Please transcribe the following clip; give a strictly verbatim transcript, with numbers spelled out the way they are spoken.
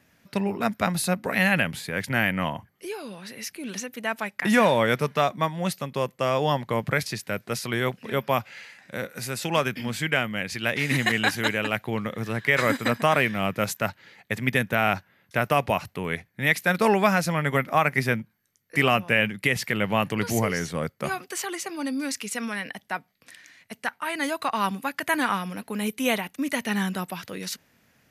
ollut lämpäämässä Bryan Adamsia, eikö näin ole? Joo, siis kyllä se pitää paikkaansa. Joo, ja tota, mä muistan tuota U M K-pressistä, että tässä oli jopa, sä sulatit mun sydämeen sillä inhimillisyydellä, kun tuota, kerroit tätä tarinaa tästä, että miten tämä tää tapahtui. Niin eikö tämä nyt ollut vähän sellainen kuin arkisen tilanteen Joo. keskelle vaan tuli no puhelinsoitto? Siis, joo, mutta se oli semmoinen myöskin semmoinen, että, että aina joka aamu, vaikka tänä aamuna, kun ei tiedä, että mitä tänään tapahtuu, jos